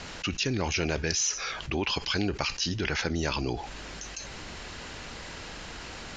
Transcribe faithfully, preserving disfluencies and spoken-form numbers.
soutiennent leur jeune abbesse, d'autres prennent le parti de la famille Arnaud.